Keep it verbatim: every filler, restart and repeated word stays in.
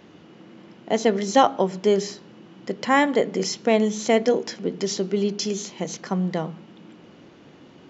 As a result of this, the time that they spend saddled with disabilities has come down.